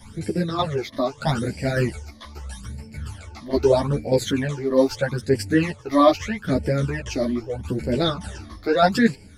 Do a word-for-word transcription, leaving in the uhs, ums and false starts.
ਇਸ ਦੇ ਨਾਲ ਰਿਸ਼ਤਾ ਕਾਇਮ ਰੱਖਿਆ ਹੈ। ਬੁੱਧਵਾਰ ਨੂੰ ਆਸਟ੍ਰੇਲੀਅਨ ਬਿਊਰੋ ਆਫ ਸਟੈਟਿਸਟਿਕਸ ਦੇ ਰਾਸ਼ਟਰੀ ਖਾਤਿਆਂ ਦੇ ਜਾਰੀ ਹੋਣ ਤੋਂ ਪਹਿਲਾਂ ਖਜ਼ਾਨਚੀ